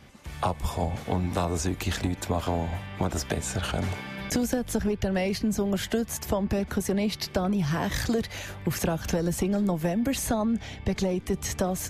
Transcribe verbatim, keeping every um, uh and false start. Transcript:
abkommen und das wirklich Leute machen, die, die das besser können. Zusätzlich wird er meistens unterstützt vom Perkussionist Dani Hechler. Auf der aktuellen Single «November Sun» begleitet das